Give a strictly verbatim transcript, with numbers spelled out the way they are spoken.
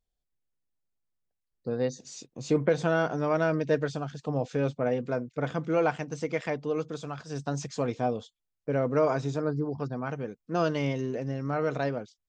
Entonces, si si un persona, no van a meter personajes como feos por ahí, en plan, por ejemplo, la gente se queja de todos los personajes están sexualizados. Pero, bro, así son los dibujos de Marvel. No, en el, en el Marvel Rivals.